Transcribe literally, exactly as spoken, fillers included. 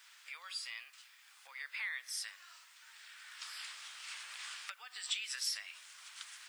your sin or your parents' sin. But what does Jesus say?